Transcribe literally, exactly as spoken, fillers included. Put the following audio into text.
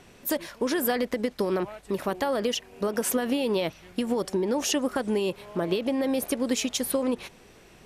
уже залито бетоном. Не хватало лишь благословения. И вот в минувшие выходные молебен на месте будущей часовни